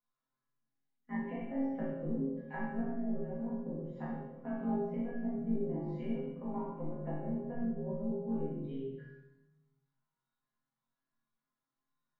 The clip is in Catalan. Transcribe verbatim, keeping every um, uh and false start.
Aquest estatut es va veure reforçat per la seva designació com a portaveu del moro polític.